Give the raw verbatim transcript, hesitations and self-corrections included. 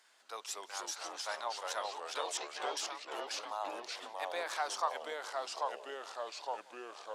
Doodsknaus, Wijnaldum, Doodsknaus, Doodsknaus, en Berghuis Gakpo.